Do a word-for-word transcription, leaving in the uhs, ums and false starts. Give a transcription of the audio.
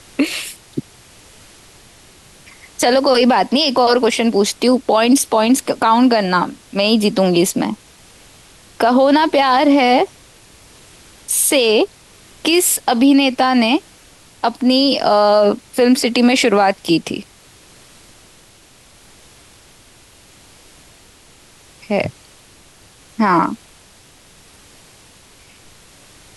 चलो कोई बात नहीं, एक और क्वेश्चन पूछती हूँ। पॉइंट्स पॉइंट्स काउंट करना, मैं ही जीतूंगी इसमें। कहो ना प्यार है से किस अभिनेता ने अपनी आ, फिल्म सिटी में शुरुआत की थी? है। हाँ।